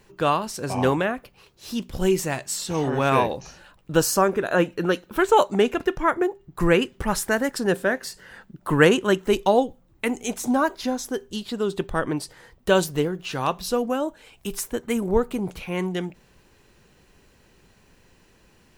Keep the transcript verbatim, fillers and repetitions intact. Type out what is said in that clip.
Goss as oh. Nomak, he plays that so Perfect. well. The sunken, like, and like, first of all, makeup department, great. Prosthetics and effects, great. Like, they all, and it's not just that each of those departments does their job so well, it's that they work in tandem.